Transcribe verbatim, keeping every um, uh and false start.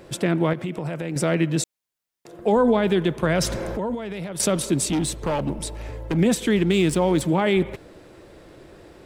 understand why people have anxiety disorder, or why they're depressed, or why they have substance use problems. The mystery to me is always why